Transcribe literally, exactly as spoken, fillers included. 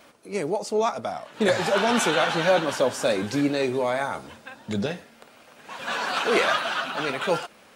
Yeah, what's all that about? You know, at one stage I actually heard myself say, do you know who I am? Did they? Oh, yeah. I mean, of course...